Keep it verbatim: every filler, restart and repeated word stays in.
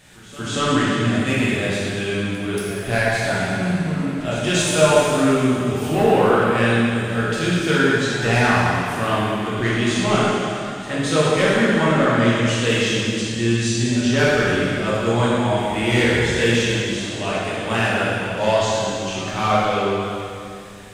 For some reason, I think it has to do with tax time, uh, just fell through the floor and are two-thirds down from the previous month. And so every one of our major stations is in jeopardy of going off the air. Stations like Atlanta, Boston, Chicago,